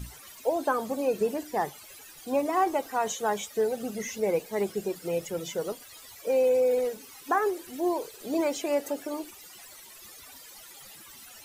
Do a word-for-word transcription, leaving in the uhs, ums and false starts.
oradan buraya gelirken nelerle karşılaştığını bir düşünerek hareket etmeye çalışalım. Ee, ben bu yine şeye takılmış